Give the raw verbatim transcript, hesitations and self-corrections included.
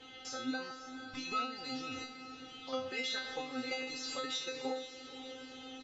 सल्लम दीवाने नहीं है और बेशक उन्होंने इस फरिश्ते को